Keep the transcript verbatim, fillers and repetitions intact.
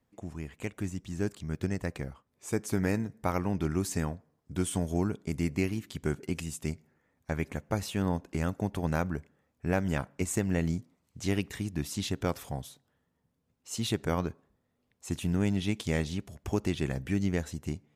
Couvrir quelques épisodes qui me tenaient à cœur. Cette semaine, parlons de l'océan, de son rôle et des dérives qui peuvent exister, avec la passionnante et incontournable Lamia Essemlali, directrice de Sea Shepherd France. Sea Shepherd, c'est une O N G qui agit pour protéger la biodiversité